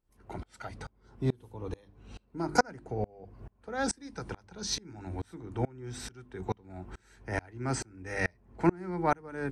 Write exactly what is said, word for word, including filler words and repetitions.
このスカイというところで、まあ、かなりこうトライアスリートだったら新しいものをすぐ導入するということも、えー、ありますんで、この辺は我々